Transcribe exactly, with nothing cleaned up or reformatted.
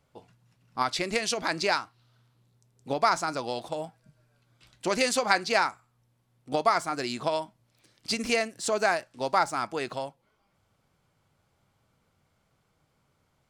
啊，前天收盘价五百三十五块，昨天收盘价五百三十二块，今天收在五百三十八块。